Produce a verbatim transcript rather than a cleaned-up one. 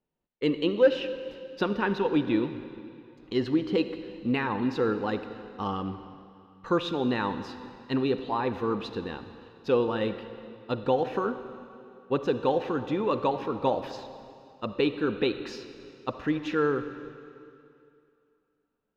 In English, sometimes what we do is we take nouns or like um, personal nouns and we apply verbs to them. So like a golfer, what's a golfer do? A golfer golfs. A baker bakes. A preacher